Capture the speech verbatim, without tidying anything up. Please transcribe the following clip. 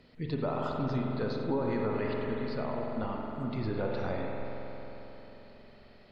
Bitte beachten Sie das Urheberrecht für diese Aufnahme und diese Datei.